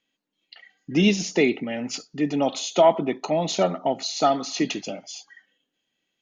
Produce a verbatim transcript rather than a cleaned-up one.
These statements did not stop the concern of some citizens.